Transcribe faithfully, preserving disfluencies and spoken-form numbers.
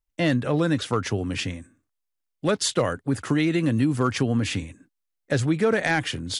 and a Linux virtual machine. Let's start with creating a new virtual machine. As we go to Actions,